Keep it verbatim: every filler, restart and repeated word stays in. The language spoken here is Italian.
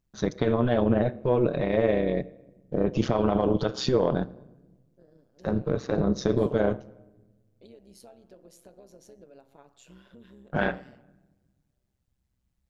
se che non è un Apple e eh, ti fa una valutazione, Mm, no, sempre se non seguo per... io di solito questa cosa sai dove la faccio? Eh,